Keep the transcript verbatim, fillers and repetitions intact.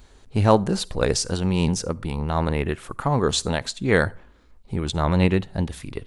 He held this place as a means of being nominated for Congress the next year. He was nominated and defeated.